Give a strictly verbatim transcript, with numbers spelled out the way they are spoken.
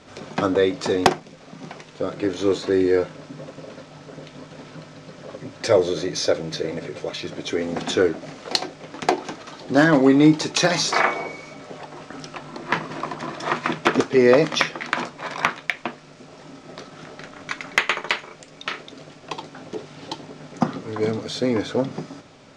and eighteen. So that gives us the uh, tells us it's seventeen if it flashes between the two. Now we need to test the pH. Maybe I haven't seen this one.